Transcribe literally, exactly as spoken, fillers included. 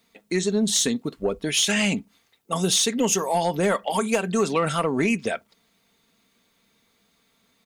Is it in sync with what they're saying? Now, the signals are all there. All you got to do is learn how to read them.